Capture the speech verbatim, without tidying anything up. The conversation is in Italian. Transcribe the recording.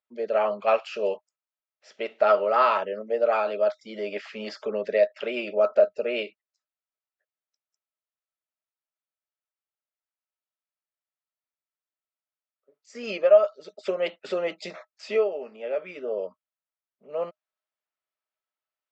vedrà un calcio spettacolare, non vedrà le partite che finiscono tre a tre, quattro a tre. Sì, però s- sono, e- sono eccezioni, hai capito? Non...